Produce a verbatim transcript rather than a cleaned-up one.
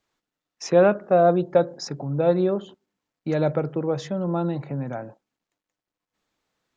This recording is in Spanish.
Se adapta a hábitat secundarios y a la perturbación humana en general.